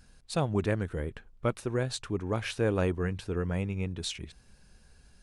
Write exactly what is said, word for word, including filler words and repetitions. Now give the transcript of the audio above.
Some would emigrate, but the rest would rush their labour into the remaining industries.